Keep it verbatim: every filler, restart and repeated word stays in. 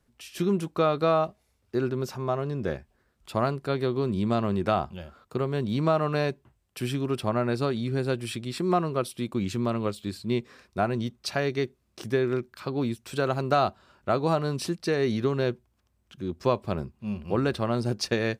지금 주가가 예를 들면 삼만 원인데 전환 가격은 이만 원이다. 네. 그러면 이만 원에 주식으로 전환해서 이 회사 주식이 십만 원 갈 수도 있고 이십만 원 갈 수도 있으니 나는 이 차액에 기대를 하고 이 투자를 한다라고 하는 실제 이론에 그 부합하는 음, 음. 원래 전환사채의